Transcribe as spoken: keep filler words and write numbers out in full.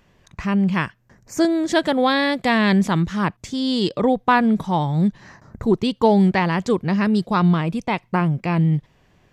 ท่านค่ะซึ่งเชื่อกันว่าการสัมผัสที่รูปปั้นของถูตี้กงแต่ละจุดนะคะมีความหมายที่แตกต่างกัน